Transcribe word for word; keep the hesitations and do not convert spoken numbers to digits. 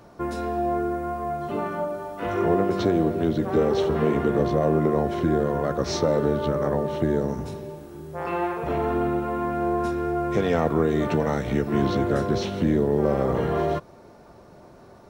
Well, let me tell you what music does for me, because I really don't feel like a savage, and I don't feel any outrage when I hear music. I just feel love.